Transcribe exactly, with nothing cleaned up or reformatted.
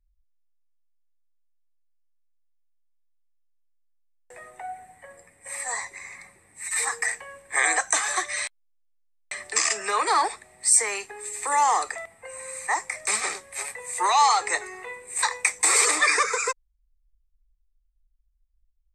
No, no. Say frog. Fuck. Frog. Fuck.